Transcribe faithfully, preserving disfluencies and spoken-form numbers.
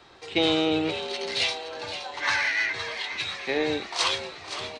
King. Okay.